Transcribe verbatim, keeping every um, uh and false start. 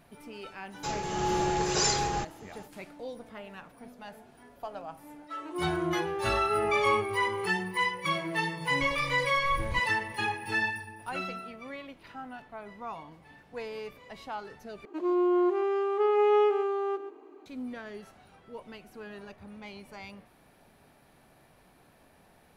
And fragrance. Yeah. Just take all the pain out of Christmas. Follow us. I think you really cannot go wrong with a Charlotte Tilbury. She knows what makes women look amazing.